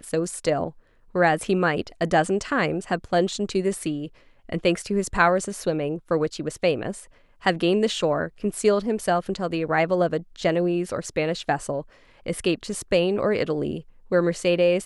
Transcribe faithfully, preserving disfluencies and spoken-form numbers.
so still, whereas he might, a dozen times, have plunged into the sea, and thanks to his powers of swimming, for which he was famous, have gained the shore, concealed himself until the arrival of a Genoese or Spanish vessel, escaped to Spain or Italy, where Mercedes